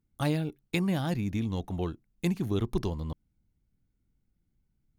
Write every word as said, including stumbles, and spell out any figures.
അയാൾ എന്നെ ആ രീതിയിൽ നോക്കുമ്പോൾ എനിക്ക് വെറുപ്പ് തോന്നുന്നു.